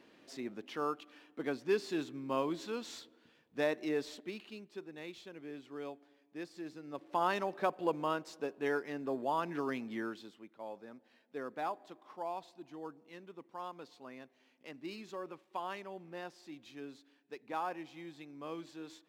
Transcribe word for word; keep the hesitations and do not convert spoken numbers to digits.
of the church, because this is Moses that is speaking to the nation of Israel. This is in the final couple of months that they're in the wandering years, as we call them. They're about to cross the Jordan into the promised land, and these are the final messages that God is using Moses